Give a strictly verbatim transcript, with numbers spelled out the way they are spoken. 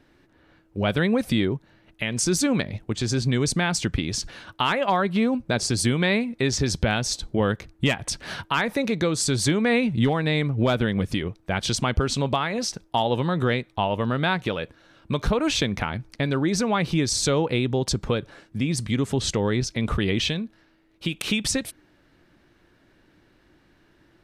Weathering with You, and Suzume, which is his newest masterpiece. I argue that Suzume is his best work yet. I think it goes Suzume, Your Name, Weathering with You. That's just my personal bias. All of them are great. All of them are immaculate. Makoto Shinkai, and the reason why he is so able to put these beautiful stories in creation, he keeps it